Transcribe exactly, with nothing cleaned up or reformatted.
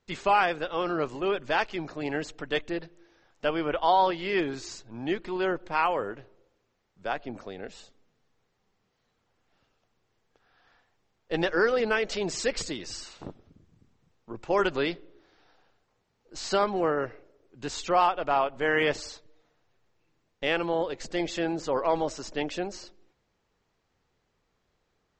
fifty-five, the owner of Lewitt Vacuum Cleaners predicted that we would all use nuclear-powered vacuum cleaners. In the early nineteen sixties, reportedly, some were distraught about various animal extinctions or almost extinctions.